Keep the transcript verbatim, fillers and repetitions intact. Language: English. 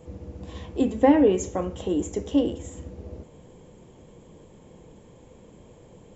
It varies from case to case.